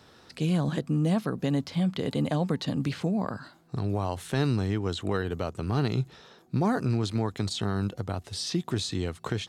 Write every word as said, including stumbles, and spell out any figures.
Scale had never been attempted in Elberton before. While Finley was worried about the money, Martin was more concerned about the secrecy of Christian